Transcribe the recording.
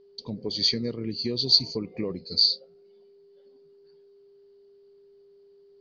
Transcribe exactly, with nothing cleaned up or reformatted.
Composiciones religiosas y folclóricas.